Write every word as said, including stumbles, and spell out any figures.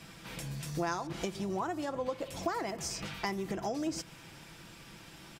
Well, if you want to be able to look at planets and you can only